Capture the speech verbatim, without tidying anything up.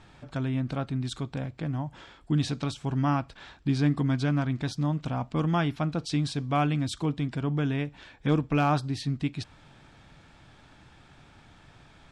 che lei è entrato in discoteche, no? Quindi si è trasformato disegno come genere in che non trap, e ormai i fantacin se ballin e ascoltin che robe le e or plus di sentì